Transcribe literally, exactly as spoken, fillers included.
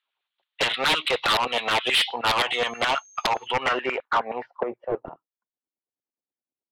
Ernalketa honen arrisku nabariena haurdunaldi anizkoitza da.